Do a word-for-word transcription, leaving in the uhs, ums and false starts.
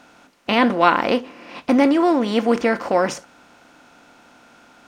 and why, and then you will leave with your course